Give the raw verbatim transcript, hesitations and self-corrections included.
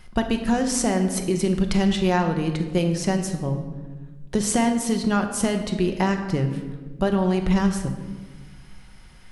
But because sense is in potentiality to things sensible, the sense is not said to be active, but only passive.